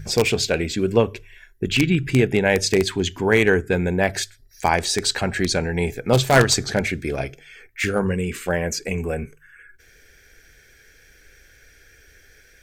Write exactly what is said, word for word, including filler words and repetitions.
social studies, you would look, the G D P of the United States was greater than the next five, six countries underneath it. And those five or six countries would be like Germany, France, England.